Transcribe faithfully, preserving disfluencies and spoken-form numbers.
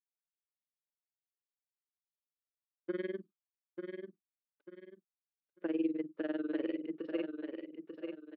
إمم، إمم، إمم. طيب أنت ب أنت شايف أنت شايف